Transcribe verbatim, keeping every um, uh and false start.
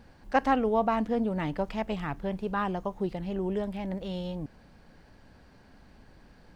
ก็ถ้ารู้ว่าบ้านเพื่อนอยู่ไหนก็แค่ไปหาเพื่อนที่บ้านแล้วก็คุยกันให้รู้เรื่องแค่นั้นเอง